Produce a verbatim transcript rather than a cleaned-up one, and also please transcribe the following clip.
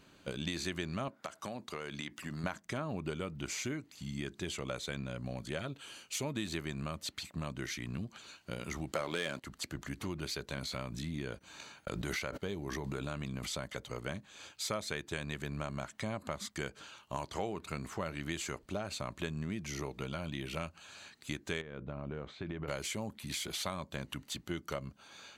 Les événements, par contre, les plus marquants, au-delà de ceux qui étaient sur la scène mondiale, sont des événements typiquement de chez nous. Euh, je vous parlais un tout petit peu plus tôt de cet incendie euh, de Chapais au jour de l'an mille neuf cent quatre-vingts. Ça, ça a été un événement marquant parce que, entre autres, une fois arrivés sur place, en pleine nuit du jour de l'an, les gens qui étaient dans leur célébration, qui se sentent un tout petit peu comme